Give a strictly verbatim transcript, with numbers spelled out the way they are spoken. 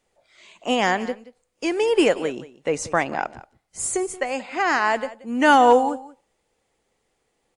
And immediately they sprang up, since they had no